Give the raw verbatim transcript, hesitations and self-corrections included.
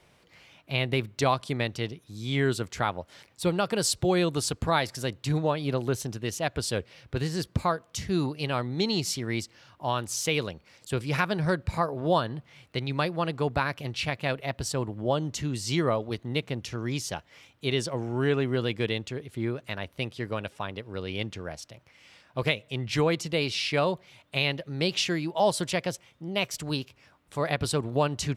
And they've documented years of travel. So I'm not going to spoil the surprise because I do want you to listen to this episode. But this is part two in our mini-series on sailing. So if you haven't heard part one, then you might want to go back and check out episode one twenty with Nick and Teresa. It is a really, really good interview, and I think you're going to find it really interesting. Okay, enjoy today's show, and make sure you also check us next week for episode one twenty.